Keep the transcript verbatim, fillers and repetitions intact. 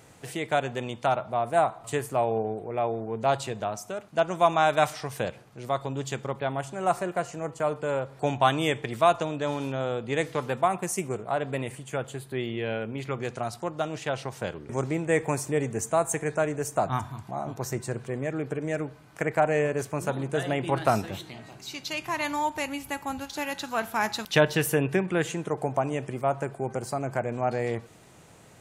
Fiecare demnitar va avea acces la o, la o Dacia Duster, dar nu va mai avea șofer. Își va conduce propria mașină, la fel ca și în orice altă companie privată, unde un uh, director de bancă, sigur, are beneficiul acestui uh, mijloc de transport, dar nu și a șoferului. Vorbim de consilierii de stat, secretarii de stat. Aha. Nu poți să-i ceri premierului. Premierul cred că are responsabilități nu, mai importante. Și cei care nu au permis de conducere, ce vor face? Ceea ce se întâmplă și într-o companie privată cu o persoană care nu are